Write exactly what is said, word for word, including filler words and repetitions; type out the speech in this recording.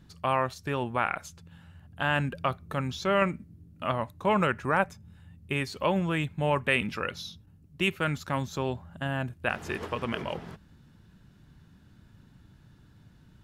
are still vast, and a concerned uh, cornered rat is only more dangerous. Defense Council, and that's it for the memo.